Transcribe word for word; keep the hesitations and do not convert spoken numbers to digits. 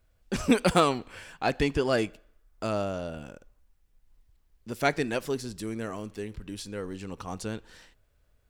um, I think that like uh, the fact that Netflix is doing their own thing, producing their original content,